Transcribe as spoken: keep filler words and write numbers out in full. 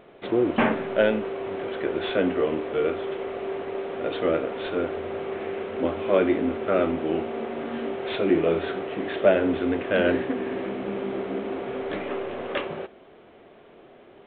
Smooth. And let's get the centre on first. That's right, that's uh, my highly inflammable cellulose which expands in the can.